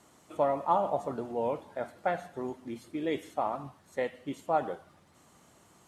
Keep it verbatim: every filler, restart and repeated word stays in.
"From all over the world have passed through this village, son," said his father.